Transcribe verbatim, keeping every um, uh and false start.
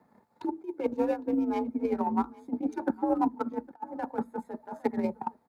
Tutti i peggiori avvenimenti di Roma si dice che furono progettati da questa setta segreta.